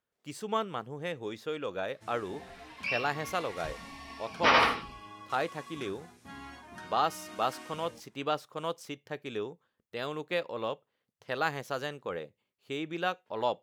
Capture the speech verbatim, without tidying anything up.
কিছুমান মানুহে হৈ-চৈ লগায় আৰু ঠেলা-হেঁচা লগায় অথচ ঠাই থাকিলেও বাছ বাছখনত চিটিবাছখনত চিট থাকিলেও তেওঁলোকে অলপ ঠেলা-হেঁচা যেন কৰে সেইবিলাক অলপ